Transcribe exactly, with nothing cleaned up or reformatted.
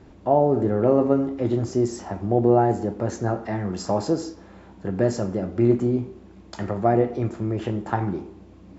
All the relevant agencies have mobilized their personnel and resources to the best of their ability and provided information timely.